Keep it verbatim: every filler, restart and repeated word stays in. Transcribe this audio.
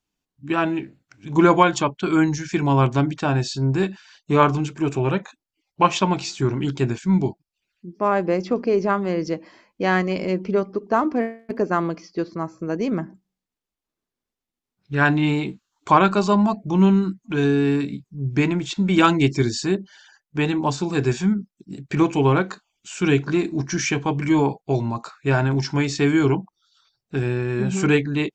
Yani global çapta öncü firmalardan bir tanesinde yardımcı pilot olarak başlamak istiyorum. İlk hedefim bu. Vay be, çok heyecan verici. Yani e, pilotluktan para kazanmak istiyorsun aslında, değil mi? Yani para kazanmak bunun e, benim için bir yan getirisi. Benim asıl hedefim pilot olarak sürekli uçuş yapabiliyor olmak. Yani uçmayı seviyorum. Hı Ee, hı. Sürekli